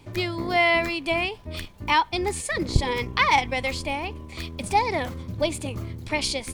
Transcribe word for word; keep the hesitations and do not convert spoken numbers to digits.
February day, out in the sunshine, I'd rather stay instead of wasting precious